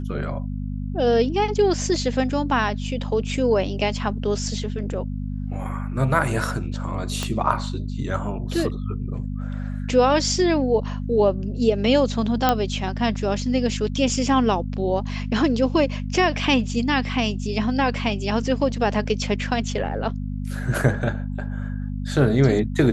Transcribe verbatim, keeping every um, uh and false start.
左右？呃，应该就四十分钟吧，去头去尾应该差不多四十分钟。哇，那那也很长啊，七八十集，然后四十对，分钟。主要是我我也没有从头到尾全看，主要是那个时候电视上老播，然后你就会这儿看一集，那儿看一集，然后那儿看一集，然后最后就把它给全串起来了。是因为这个。